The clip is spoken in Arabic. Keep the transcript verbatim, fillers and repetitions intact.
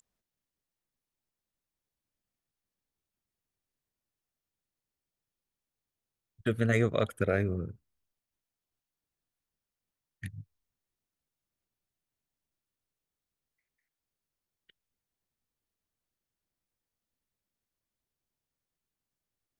شوف مين هيجيب اكتر، ايوه.